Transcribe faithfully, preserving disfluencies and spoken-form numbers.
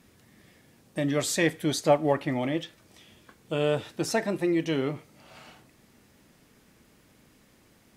then you're safe to start working on it. Uh, the second thing you do